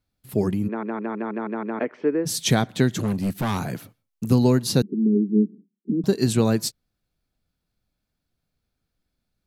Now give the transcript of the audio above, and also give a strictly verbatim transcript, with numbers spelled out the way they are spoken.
forty. Exodus chapter twenty-five. The Lord said to Moses, "The Israelites